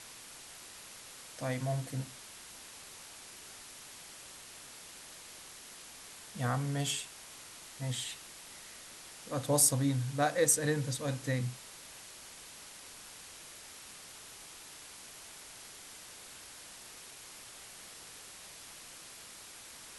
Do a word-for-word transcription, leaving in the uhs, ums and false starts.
طيب ممكن. يا عم ماشي. ماشي. يبقى توصى بينا. لا اسأل انت سؤال تاني.